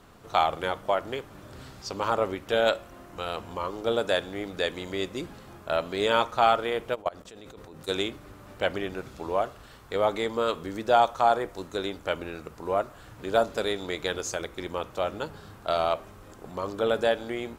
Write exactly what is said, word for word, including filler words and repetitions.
කාරණයක් වන්නේ සමහර විට මංගල දැන්වීම් දැමීමේදී මේ ආකාරයට වංචනික පුද්ගලයන් පැමිණෙන්නට පුළුවන්. ඒ වගේම විවිධාකාරයේ පුද්ගලයන් පැමිණෙන්නට පුළුවන්. නිරන්තරයෙන් මේ ගැන සැලකිලිමත් වන්න. මංගල දැන්වීම්